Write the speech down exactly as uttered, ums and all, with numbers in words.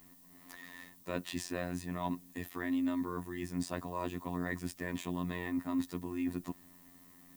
But she says, you know, if for any number of reasons, psychological or existential, a man comes to believe that the